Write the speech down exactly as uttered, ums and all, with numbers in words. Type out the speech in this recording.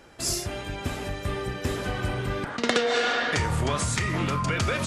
Et voici le bébé